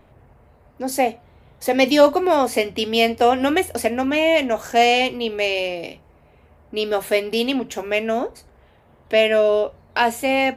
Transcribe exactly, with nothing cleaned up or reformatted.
no sé, o sea, me dio como sentimiento, no me, o sea, no me enojé, ni me, ni me ofendí, ni mucho menos, pero hace